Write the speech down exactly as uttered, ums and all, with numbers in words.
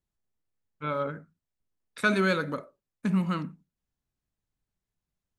آه، خلي بالك بقى. المهم،